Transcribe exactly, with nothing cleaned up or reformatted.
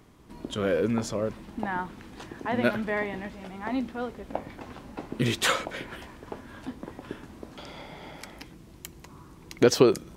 Joya, isn't this hard? No. I think no. I'm very entertaining. I need toilet paper. You need toilet paper. That's what